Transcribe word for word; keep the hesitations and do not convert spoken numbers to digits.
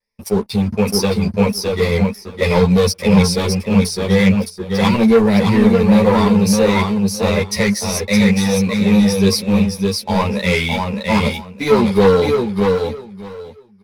fourteen point seven points a game, and Ole Miss twenty-seven points a game. So I'm going to go right here in the middle. I'm going to say I'm going to say Texas A and M wins this wins this on a on a field goal. Field goal.